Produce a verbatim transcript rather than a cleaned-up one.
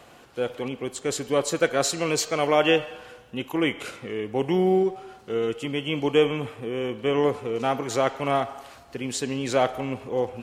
té aktuální politické situace, tak já jsem měl dneska na vládě několik bodů. Tím jedním bodem byl návrh zákona, kterým se mění zákon o